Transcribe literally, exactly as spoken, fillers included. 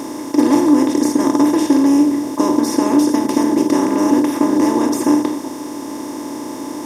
The language is now officially open source and can be downloaded from their website.